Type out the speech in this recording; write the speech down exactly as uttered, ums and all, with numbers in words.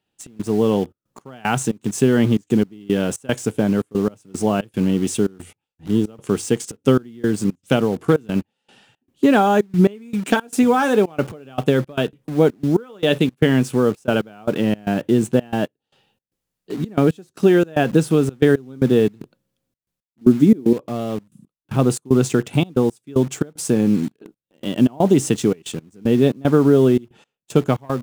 seems a little crass, and considering he's going to be a sex offender for the rest of his life and maybe serve, he's up for six to thirty years in federal prison. You know, I maybe kind of see why they didn't want to put it out there. But what really I think parents were upset about uh, is that, you know, it's just clear that this was a very limited review of how the school district handles field trips and and all these situations. And they didn't never really took a hard